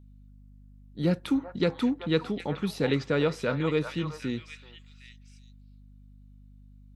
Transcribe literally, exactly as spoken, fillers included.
Il y a tout, il y a tout, il y a tout. En plus, c'est à l'extérieur, c'est à Murrayfield, c'est